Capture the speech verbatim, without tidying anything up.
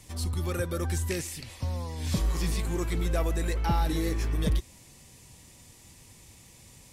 su cui vorrebbero che stessi. Così sicuro che mi davo delle arie, non mi ha